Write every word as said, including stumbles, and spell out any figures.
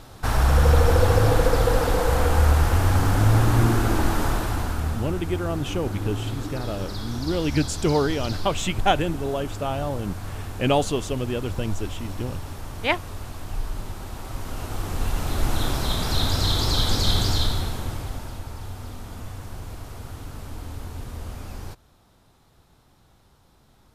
Wanted to get her on the show because she's got a really good story on how she got into the lifestyle and, and also some of the other things that she's doing. Yeah.